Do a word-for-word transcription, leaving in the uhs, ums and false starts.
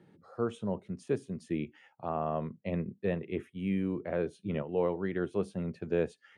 personal consistency. Um, and then if you, as you know, loyal readers listening to this,